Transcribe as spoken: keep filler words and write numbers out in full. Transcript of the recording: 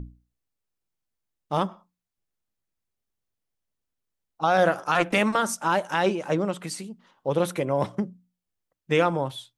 Ah, a ver, hay temas, hay, hay, hay unos que sí, otros que no. Digamos.